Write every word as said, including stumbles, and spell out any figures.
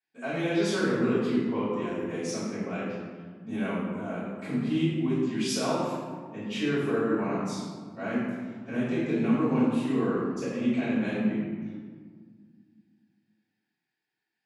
I mean, I just heard a really cute quote the other day, something like, you know, uh, "Compete with yourself and cheer for everyone else," right? And I think the number one cure to any kind of envy